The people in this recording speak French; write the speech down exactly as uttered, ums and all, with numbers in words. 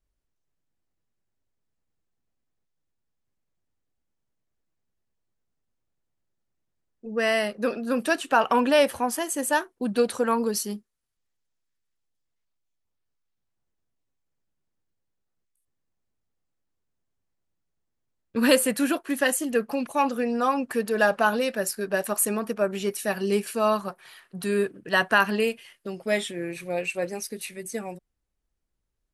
Ouais. Donc, donc toi, tu parles anglais et français, c'est ça? Ou d'autres langues aussi? Ouais, c'est toujours plus facile de comprendre une langue que de la parler parce que bah, forcément, t'es pas obligé de faire l'effort de la parler. Donc ouais, je, je vois, je vois bien ce que tu veux dire.